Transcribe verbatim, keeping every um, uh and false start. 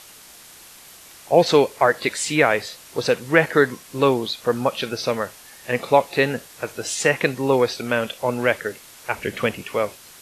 Also, Arctic sea ice was at record lows for much of the summer and clocked in as the second lowest amount on record after twenty twelve.